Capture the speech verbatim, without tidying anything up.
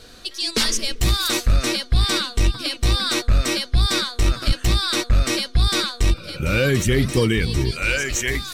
Que nós rebola, rebola, rebola, rebola, rebola, rebola. D J Toledo, D J